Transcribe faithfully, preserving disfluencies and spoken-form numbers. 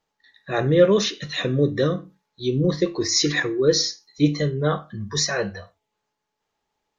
Ɛmiruc At Ḥemmuda yemmut akked Si Lḥessaw di tama n Busɛada.